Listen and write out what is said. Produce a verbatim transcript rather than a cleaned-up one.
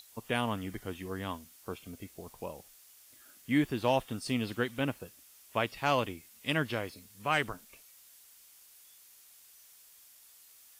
look down on you because you are young. First Timothy four twelve. Youth is often seen as a great benefit. Vitality, energizing, vibrant.